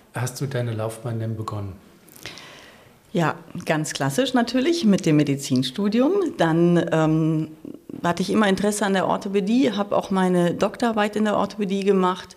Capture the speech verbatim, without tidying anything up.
hast du deine Laufbahn denn begonnen? Ja, ganz klassisch natürlich mit dem Medizinstudium. Dann ähm, hatte ich immer Interesse an der Orthopädie, habe auch meine Doktorarbeit in der Orthopädie gemacht